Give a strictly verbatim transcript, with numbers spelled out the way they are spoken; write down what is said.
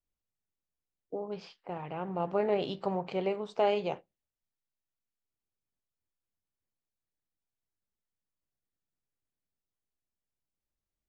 Uy, caramba. Bueno, ¿y y como qué le gusta a ella?